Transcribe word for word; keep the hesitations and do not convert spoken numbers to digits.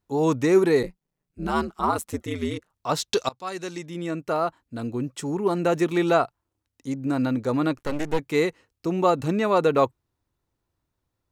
ಓ ದೇವ್ರೇ! ನಾನ್ ಆ ಸ್ಥಿತಿಲಿ ಅಷ್ಟ್ ಅಪಾಯ್ದಲ್ಲಿದೀನಿ ಅಂತ ನಂಗೊಂಚೂರೂ ಅಂದಾಜಿರ್ಲಿಲ್ಲ. ಇದ್ನ ನನ್ ಗಮನಕ್ ತಂದಿದ್ದಕ್ಕೆ ತುಂಬಾ ಧನ್ಯವಾದ, ಡಾಕ್.